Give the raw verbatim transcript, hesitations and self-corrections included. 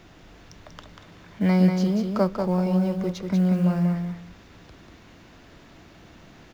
найди какое нибудь аниме